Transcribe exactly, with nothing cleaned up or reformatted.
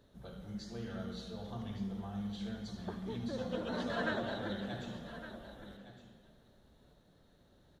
But weeks later, I was still humming the My Insurance Man theme song. So